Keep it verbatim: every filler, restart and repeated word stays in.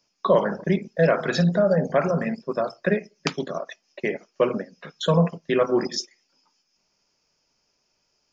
Coventry è rappresentata in Parlamento da tre deputati, che attualmente sono tutti laburisti.